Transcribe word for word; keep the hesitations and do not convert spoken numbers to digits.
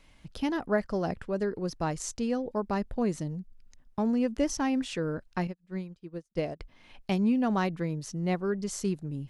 I cannot recollect whether it was by steel or by poison, only of this I am sure, I have dreamed he was dead, and you know my dreams never deceive me.